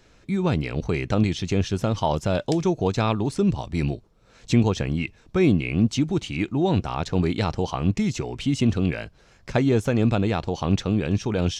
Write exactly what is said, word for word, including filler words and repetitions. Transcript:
域外年会当地时间十三号在欧洲国家卢森堡闭幕。经过审议，贝宁、吉布提、卢旺达成为亚投行第九批新成员。开业三年半的亚投行成员数量